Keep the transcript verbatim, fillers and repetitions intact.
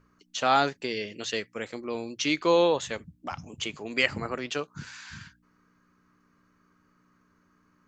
chat que, no sé, por ejemplo, un chico, o sea, va, un chico, un viejo, mejor dicho,